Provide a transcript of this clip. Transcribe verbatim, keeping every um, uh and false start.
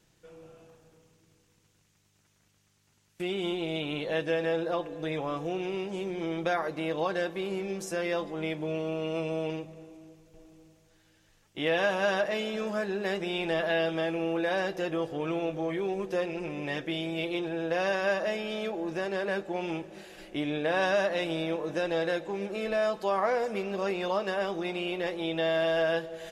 في أدنى الأرض وهم من بعد غلبهم سيغلبون يا أيها الذين آمنوا لا تدخلوا بيوت النبي إلا أن يؤذن لكم إلا أن يؤذن لكم إلى طعام غير ناظرين إناه